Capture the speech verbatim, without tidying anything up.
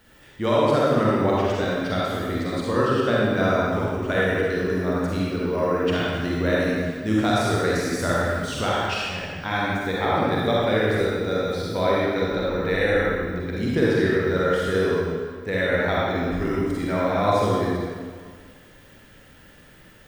You always have to remember what you're spending transfer fees on. Spurs are spending that on a couple of players building on a team that were already Champions League ready. Newcastle are basically starting from scratch, and they haven't. They've got players that, that have survived, that, that were there, the Benitez here, that are still there, have been improved, you know, and also